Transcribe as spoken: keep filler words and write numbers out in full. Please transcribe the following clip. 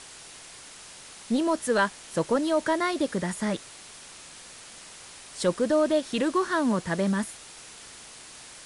荷物はそこに置かないでください。食堂で昼ご飯を食べます。